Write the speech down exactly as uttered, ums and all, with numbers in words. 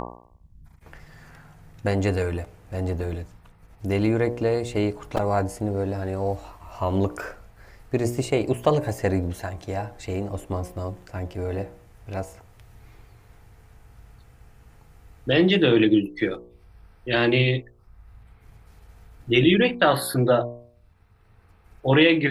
Bence de öyle. Bence de öyle. Deli Yürek'le şeyi Kurtlar Vadisi'ni böyle hani o hamlık. Birisi şey ustalık eseri gibi sanki ya. Şeyin Osman Sınav'ın sanki böyle biraz. Bence de öyle gözüküyor. Yani Deli Yürek de aslında oraya